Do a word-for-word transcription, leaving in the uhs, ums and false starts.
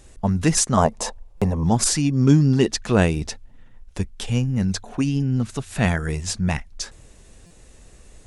On this night, in a mossy moonlit glade, the king and queen of the fairies met.